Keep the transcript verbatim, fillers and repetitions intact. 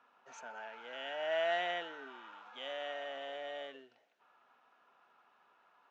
sana gel. Gel.